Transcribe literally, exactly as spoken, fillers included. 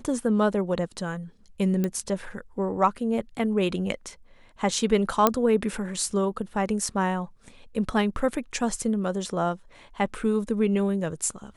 as the mother would have done, in the midst of her rocking it and raiding it, had she been called away before her slow, confiding smile, implying perfect trust in a mother's love, had proved the renewing of its love.